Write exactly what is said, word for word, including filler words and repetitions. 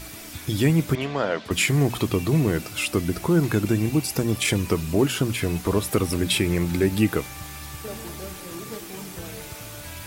Я не понимаю, почему кто-то думает, что биткоин когда-нибудь станет чем-то большим, чем просто развлечением для гиков.